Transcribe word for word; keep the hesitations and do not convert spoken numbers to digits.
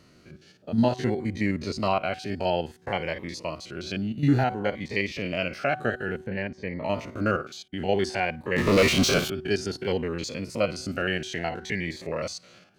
much of what we do does not actually involve private equity sponsors. And you have a reputation and a track record of financing entrepreneurs. You've always had great relationships with business builders, and it's led to some very interesting opportunities for us.